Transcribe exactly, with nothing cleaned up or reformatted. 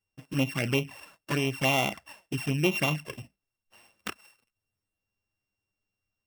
me salvé, pero o sea, es un desastre.